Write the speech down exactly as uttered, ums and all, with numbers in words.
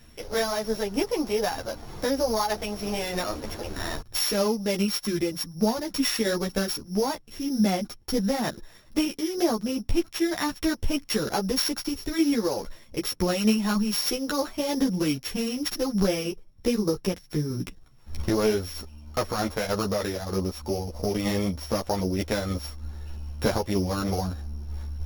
it realizes, like, you can do that, but there's a lot of things you need to know in between that. So many students wanted to share with us what he meant to them. They emailed me picture after picture of the sixty-three-year-old, explaining how he single-handedly changed the way they look at food. He was a friend to everybody out of the school, holding in stuff on the weekends to help you learn more.